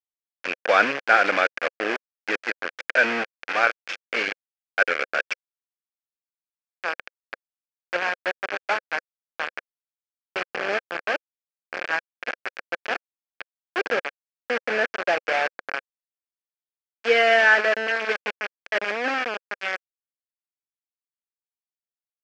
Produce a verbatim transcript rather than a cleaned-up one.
እንኳን ለዓለም አቀፉ የሴቶች ቀን ማርች አደረሳችሁ። የዓለም